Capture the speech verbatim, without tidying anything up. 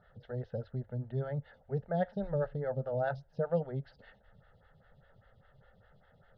race as we've been doing with Max and Murphy over the last several weeks.